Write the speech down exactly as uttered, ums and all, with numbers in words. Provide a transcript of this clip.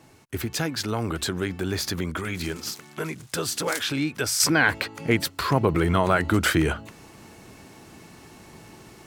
If it takes longer to read the list of ingredients than it does to actually eat the snack, it's probably not that good for you.